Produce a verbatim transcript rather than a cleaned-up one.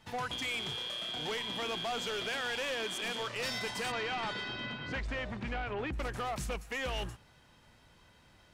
fourteen, waiting for the buzzer. There it is, and we're into Telly Up. sixty-eight fifty-nine, leaping across the field.